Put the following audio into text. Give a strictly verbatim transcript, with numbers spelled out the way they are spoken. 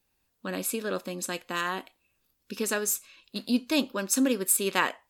when I see little things like that. Because I was, you'd think when somebody would see that